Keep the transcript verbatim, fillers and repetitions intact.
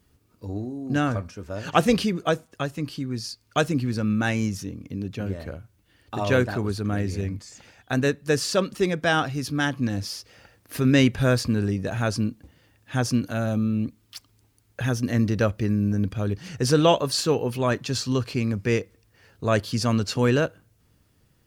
Oh, no. Controversial. I think he. I. I think he was. I think he was amazing in the Joker. Yeah. The oh, Joker was, was amazing, brilliant. And there, there's something about his madness, for me personally, that hasn't hasn't um, hasn't ended up in the Napoleon. There's a lot of sort of like just looking a bit like he's on the toilet.